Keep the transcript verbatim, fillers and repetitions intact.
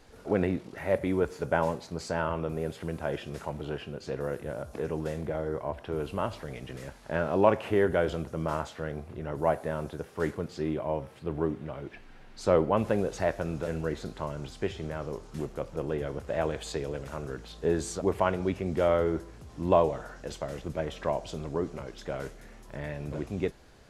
When he's happy with the balance and the sound and the instrumentation, the composition, et cetera, you know, it'll then go off to his mastering engineer. And a lot of care goes into the mastering, you know, right down to the frequency of the root note. So one thing that's happened in recent times, especially now that we've got the Leo with the L F C eleven hundreds, is we're finding we can go lower as far as the bass drops and the root notes go, and we can get